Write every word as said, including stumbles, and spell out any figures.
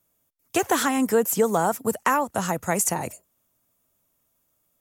Get the high-end goods you'll love without the high price tag.